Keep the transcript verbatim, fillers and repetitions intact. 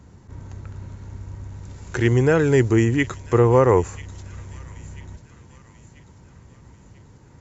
криминальный боевик про воров